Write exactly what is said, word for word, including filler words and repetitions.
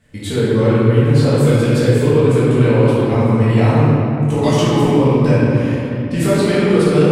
Victor, det går lidt mening, så er du faldet til at tage i fodbold, for du laver også program på Mediano. Du har også styr på fodbold, Dan. De første minutter tilbage.